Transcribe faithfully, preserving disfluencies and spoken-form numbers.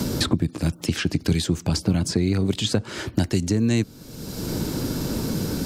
Biskupy, tí všetci, ktorí sú v pastorácii, hovoríte, že sa na tej dennej